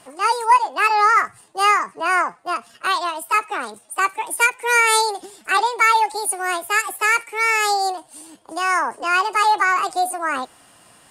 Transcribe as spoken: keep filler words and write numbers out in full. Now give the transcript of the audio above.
No, you wouldn't. Not at all. No, no, no. All right, all right, stop crying. Stop, stop crying. I didn't buy you a case of wine. Stop, stop crying. No, no, I didn't buy you a, bottle, a case of wine.